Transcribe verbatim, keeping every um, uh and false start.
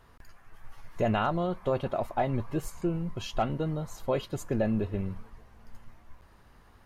Der Name deutet auf ein mit Disteln bestandenes feuchtes Gelände hin.